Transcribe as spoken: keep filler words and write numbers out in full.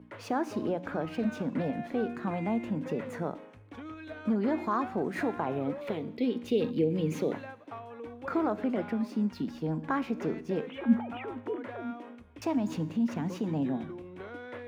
小企业可申请免费 COVID 十九 检测。纽约华府数百人反对建游民所。科洛菲勒中心举行八十九届。下面请听详细内容。